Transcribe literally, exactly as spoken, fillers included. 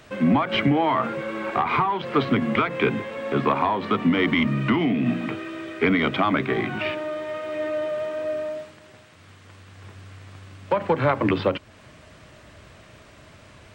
Much more. A house that's neglected is the house that may be doomed in the atomic age. What would happen to such